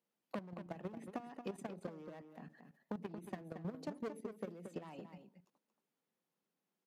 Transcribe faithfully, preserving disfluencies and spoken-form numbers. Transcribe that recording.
Como guitarrista es autodidacta, utilizando muchas veces el slide.